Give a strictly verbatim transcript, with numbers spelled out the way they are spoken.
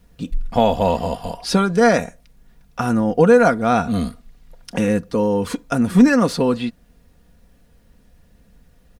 はあはあはあ、それであの俺らが、うんえー、とあの船の掃除